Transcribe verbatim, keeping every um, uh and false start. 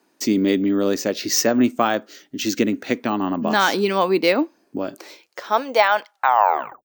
She made me really sad. She's seventy-five and she's getting picked on on a bus. Nah, you know what we do? What? Come down. Ow.